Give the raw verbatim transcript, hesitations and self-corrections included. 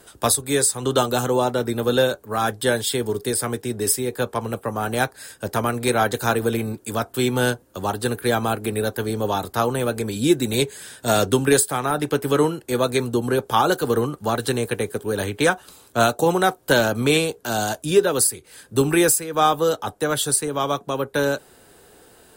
පසුගිය සඳුදා අඟහරුවාදා දිනවල රාජ්‍යාංශයේ වෘත්තීය සමිති දෙසීයක පමණ ප්‍රමාණයක් තමන්ගේ රාජකාරිවලින් ඉවත්වීම වර්ජන ක්‍රියාමාර්ගයේ නිරත වීම වාර්තා වුණා. ඒ වගේම ඊයේ දිනේ දුම්රිය ස්ථානාධිපතිවරුන් ඒ වගේම දුම්රිය පාලකවරුන් වර්ජනයකට එකතු වෙලා හිටියා. කොහොමුණත් මේ ඊයේ දවසේ දුම්රිය සේවාව අත්‍යවශ්‍ය සේවාවක් බවට